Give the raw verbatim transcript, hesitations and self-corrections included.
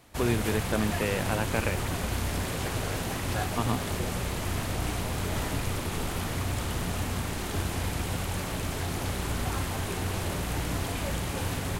Puedo ir directamente a la carrera. Ajá.